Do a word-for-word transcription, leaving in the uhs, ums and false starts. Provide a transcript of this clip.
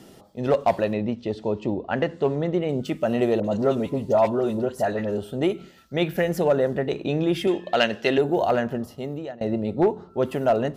ఇందులో అప్లై అనేది చేసుకోవచ్చు. అంటే తొమ్మిది నుంచి పన్నెండు వేల మధ్యలో మీకు జాబ్లో ఇందులో శాలరీ అనేది వస్తుంది. మీకు ఫ్రెండ్స్ వాళ్ళు ఏమిటంటే ఇంగ్లీషు అలానే తెలుగు అలానే ఫ్రెండ్స్ హిందీ అనేది మీకు వచ్చి ఉండాలని